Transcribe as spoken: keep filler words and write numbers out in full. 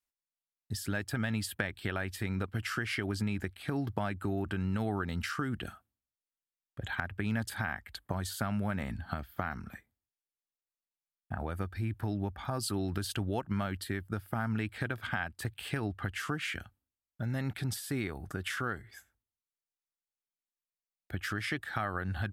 This led to many speculating that Patricia was neither killed by Gordon nor an intruder, but had been attacked by someone in her family. However, people were puzzled as to what motive the family could have had to kill Patricia and then conceal the truth. Patricia Curran had